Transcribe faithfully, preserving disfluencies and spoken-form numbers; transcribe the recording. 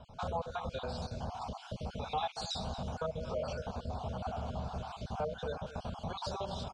more like this. A nice curly pressure. Have to reset.